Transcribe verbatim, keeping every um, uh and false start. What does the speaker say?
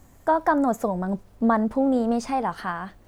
ก็กำหนดส่งมันมันพรุ่งนี้ไม่ใช่เหรอคะ